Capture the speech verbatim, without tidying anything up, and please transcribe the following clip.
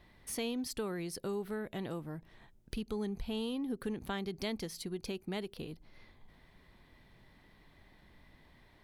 Same stories over and over. People in pain who couldn't find a dentist who would take Medicaid.